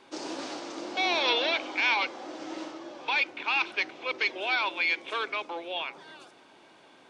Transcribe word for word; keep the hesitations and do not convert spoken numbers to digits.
Oh, look out! Mike Kostick flipping wildly in turn number one.